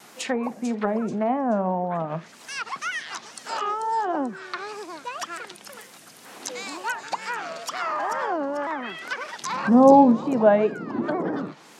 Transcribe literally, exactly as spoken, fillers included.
Tracy right now. Oh. No, she like